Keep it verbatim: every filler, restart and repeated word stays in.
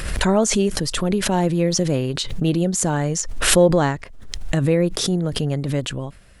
Charles Heath was twenty-five years of age, medium size, full black, a very keen-looking individual.